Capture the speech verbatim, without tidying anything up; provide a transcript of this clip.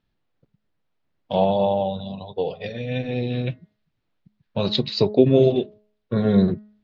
ああ、なるほど。へえ。まだちょっとそこも、うん、